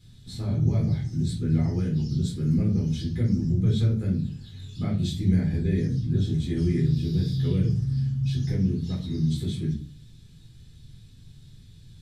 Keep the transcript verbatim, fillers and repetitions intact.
صار واضح بالنسبه للعوام وبالنسبه للمرضى، باش نكملوا مباشره بعد الاجتماع هذايا باللجنه الجهويه لمجابهه الكوارث باش نكملوا نتنقلوا للمستشفى